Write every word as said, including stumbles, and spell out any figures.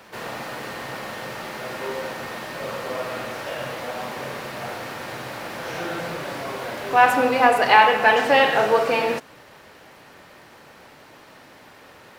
Last movie has the added benefit of looking